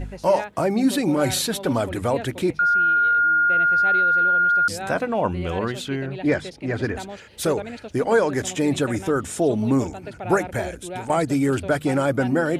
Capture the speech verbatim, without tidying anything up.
Oh, I'm using my system I've developed to keep... Is that an armillary, sir? Yes, yes it is. So, the oil gets changed every third full moon. Brake pads. Divide the years Becky and I have been married.